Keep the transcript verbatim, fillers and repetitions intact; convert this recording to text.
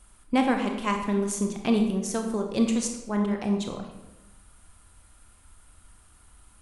Never had Catherine listened to anything so full of interest, wonder, and joy.